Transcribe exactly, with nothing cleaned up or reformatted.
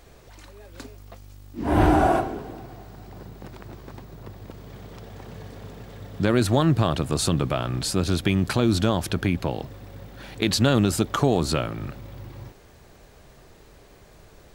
There is one part of the Sundarbans that has been closed off to people. It's known as the core zone.